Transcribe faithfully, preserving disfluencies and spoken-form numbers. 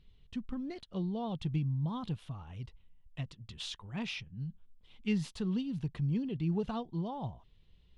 To permit a law to be modified at discretion is to leave the community without law.